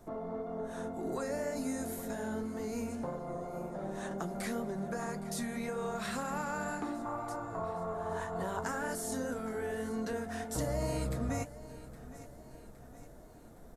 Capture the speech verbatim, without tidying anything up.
Where you found me, I'm coming back to your heart. Now I surrender, take me.